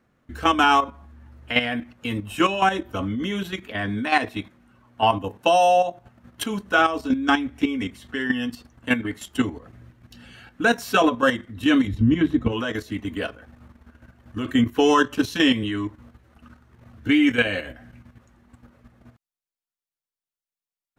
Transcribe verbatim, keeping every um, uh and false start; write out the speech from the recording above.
come out and enjoy the music and magic on the Fall two thousand nineteen Experience Hendrix Tour. Let's celebrate Jimmy's musical legacy together. Looking forward to seeing you. Be there.